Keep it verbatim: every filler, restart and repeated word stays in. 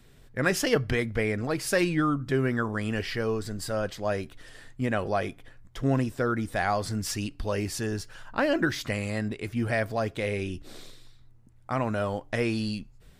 And I say a big band, like say you're doing arena shows and such, like, you know, like twenty, thirty thousand seat places. I understand if you have like a, I don't know, a